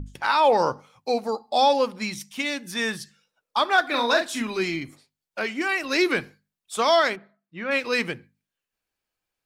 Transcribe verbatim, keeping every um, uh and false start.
power over all of these kids is, I'm not going to let you leave. Uh, you ain't leaving. Sorry, you ain't leaving.